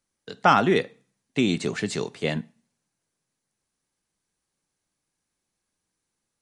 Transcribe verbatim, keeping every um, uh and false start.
大略第九十九篇。